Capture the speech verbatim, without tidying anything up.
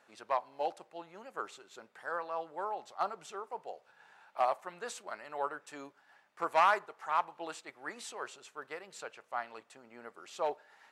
He's about multiple universes and parallel worlds, unobservable uh, from this one, in order to provide the probabilistic resources for getting such a finely tuned universe. So